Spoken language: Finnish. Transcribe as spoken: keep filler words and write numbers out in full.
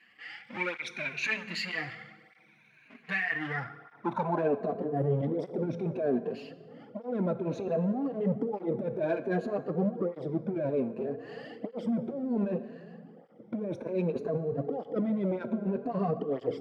olemasta syntisiä, vääriä, jotka murenuttaa tätä hengen, ja sitten myöskin käytös. Molemmat on siellä molemmin puolin tätä, älkää saattako murheessa kuin pyhähenkeä. Jos me puhumme pyhästä hengestä muuta, kohta minimiä puhumme pahaa toisesta.